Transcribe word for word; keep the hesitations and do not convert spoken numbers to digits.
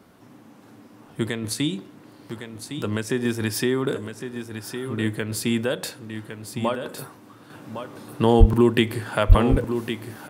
You can see you can see the message is received the message is received you can see that you can see but, that but no blue tick happened no blue tick